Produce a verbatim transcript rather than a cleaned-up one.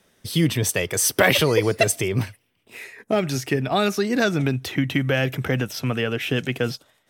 Huge mistake, especially with this team. I'm just kidding. Honestly, it hasn't been too, too bad compared to some of the other shit because